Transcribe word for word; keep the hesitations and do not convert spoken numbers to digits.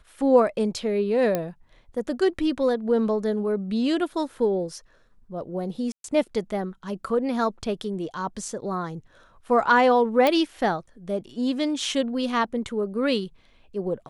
for intérieur that the good people at Wimbledon were beautiful fools, but when he sniffed at them, I couldn't help taking the opposite line, for I already felt that even should we happen to agree, it would